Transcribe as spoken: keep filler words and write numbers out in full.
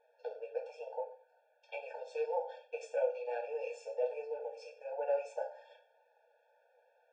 dos mil veinticinco. En el Consejo Extraordinario de Gestión de Riesgo del municipio de Buenavista